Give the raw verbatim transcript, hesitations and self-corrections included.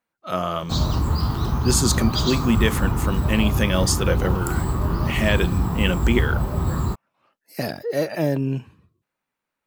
Um, this is completely different from anything else that I've ever had in, in a beer. Yeah, and